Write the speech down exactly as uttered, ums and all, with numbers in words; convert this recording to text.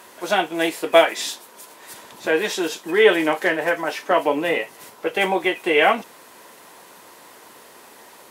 was underneath the base. So this is really not going to have much problem there. But then we'll get down.